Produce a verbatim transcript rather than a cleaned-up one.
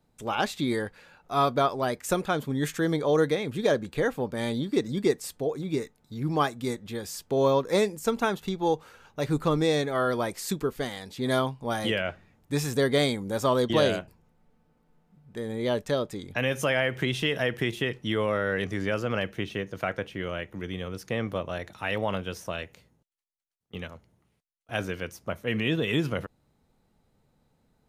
last year uh, about like sometimes when you're streaming older games, you got to be careful, man. You get you get spoiled. You get you might get just spoiled, and sometimes people like who come in are like super fans, you know, like yeah, this is their game. That's all they played. Yeah. Then they gotta tell it to you. And it's like I appreciate I appreciate your enthusiasm, and I appreciate the fact that you like really know this game. But like I want to just like, you know, as if it's my. I mean, it is my.